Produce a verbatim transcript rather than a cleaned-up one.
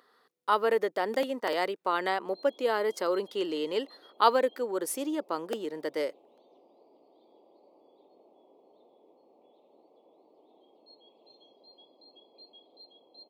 அவரது தந்தையின் தயாரிப்பான முப்பத்தி ஆறு சௌரிங்கி லேனில் அவருக்கு ஒரு சிறிய பங்கு இருந்தது.